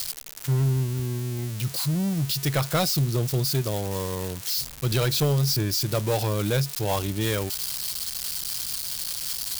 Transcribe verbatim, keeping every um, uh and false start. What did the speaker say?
Hum, du coup, vous quittez Carcasse et vous enfoncez dans euh, votre direction. Hein, c'est d'abord euh, l'est pour arriver au...